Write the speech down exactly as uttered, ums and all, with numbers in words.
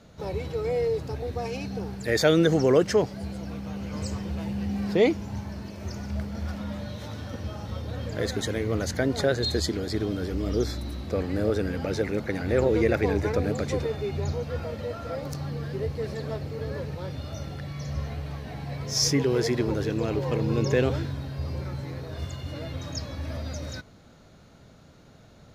Amarillo, eh, está muy bajito. ¿Esa es donde fútbol ocho? ¿Sí? La discusión aquí con las canchas. Este es Siloé Fundación Nueva Luz. Torneos en el Embalse del Río Cañalejo. Hoy es la final del torneo de Pachito. Siloé Fundación Nueva Luz para el mundo entero.